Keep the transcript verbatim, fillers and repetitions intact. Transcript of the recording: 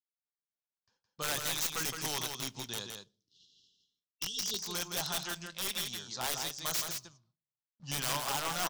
But I think it's pretty cool that people did. Isaac lived one hundred eighty years. Isaac must have, you know, I don't know.